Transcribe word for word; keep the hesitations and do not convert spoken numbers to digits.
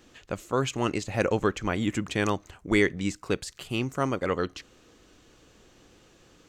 The first one is to head over to my YouTube channel where these clips came from. I've got over